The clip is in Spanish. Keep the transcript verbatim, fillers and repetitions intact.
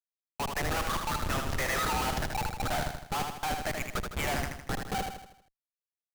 poseen una proporción cerebro-masa corporal más alta que cualquier animal.